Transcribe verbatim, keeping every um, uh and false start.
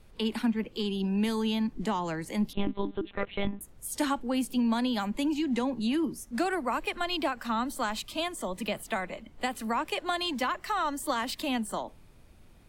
eight hundred eighty million dollars in canceled subscriptions. Stop wasting money on things you don't use. Go to rocketmoney.com slash cancel to get started. That's rocketmoney.com slash cancel.